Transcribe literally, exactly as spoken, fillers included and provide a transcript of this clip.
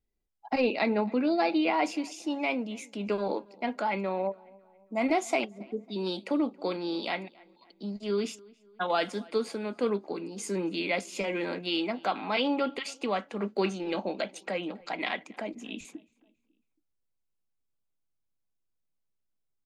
はい、あの、ブルガリア出身なんですけど、なんかあの、ななさいの時にトルコにあの移住したのはずっとそのトルコに住んでいらっしゃるので、なんかマインドとしてはトルコ人の方が近いのかなって感じです。